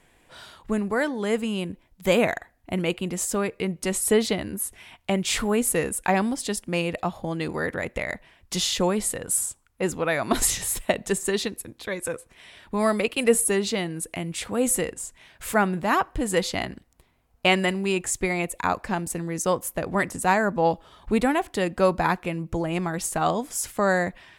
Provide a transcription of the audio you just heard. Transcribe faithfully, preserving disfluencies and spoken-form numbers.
When we're living there and making decisions and choices, I almost just made a whole new word right there. Choices is what I almost just said. Decisions and choices. When we're making decisions and choices from that position, and then we experience outcomes and results that weren't desirable, we don't have to go back and blame ourselves for